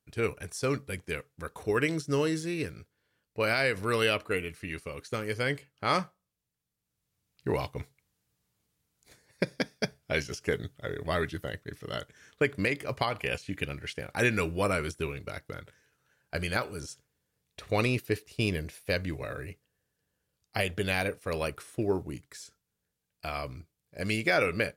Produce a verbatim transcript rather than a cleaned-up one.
too. And so like the recording's noisy, and boy, I have really upgraded for you folks, don't you think? Huh? You're welcome. I was just kidding. I mean, why would you thank me for that? Like, make a podcast you can understand. I didn't know what I was doing back then. I mean, that was twenty fifteen in February. I had been at it for like four weeks. Um, I mean, you got to admit,